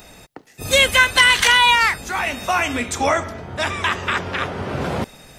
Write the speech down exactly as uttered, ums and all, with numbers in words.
You come back here! Try and find me, twerp!